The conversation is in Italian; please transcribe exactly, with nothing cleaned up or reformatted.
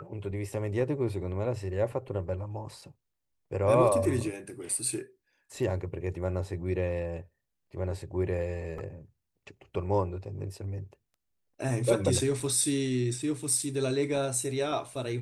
dal punto di vista mediatico, secondo me la Serie A ha fatto una bella mossa. È molto Però intelligente questo, sì. sì, anche perché ti vanno a seguire, ti vanno a seguire cioè, tutto il mondo tendenzialmente. Eh, Poi è un infatti bel- se io fossi, se io fossi della Lega Serie A farei